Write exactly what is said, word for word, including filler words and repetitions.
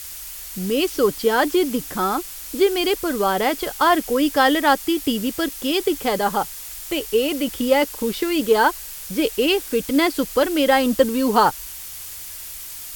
में सोचेआ जे दिक्खां जे मेरे परोआरै च हर कोई कल्ल राती टीवी पर केह् दिक्खै दा हा ते एह् दिक्खियै खुश होई गेआ जे एह् फिटनैस्स उप्पर मेरा इंटरव्यू हा!